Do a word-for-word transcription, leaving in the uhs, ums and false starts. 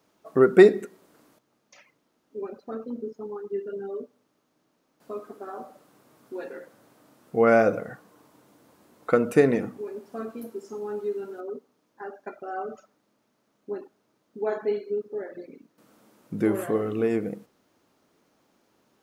Repeat. When talking to someone you don't know, talk about weather. Weather. Continue. When talking to someone you don't know, ask about when, what they do for a living. Do for, for a living.